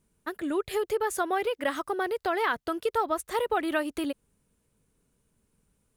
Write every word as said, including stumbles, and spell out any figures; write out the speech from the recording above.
Bank ଲୁଟ୍ ହେଉଥିବା ସମୟରେ ଗ୍ରାହକମାନେ ତଳେ ଆତଙ୍କିତ ଅବସ୍ଥାରେ ପଡ଼ି ରହିଥିଲେ।